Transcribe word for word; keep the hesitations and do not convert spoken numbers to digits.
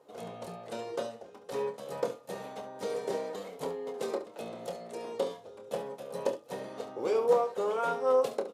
We walk around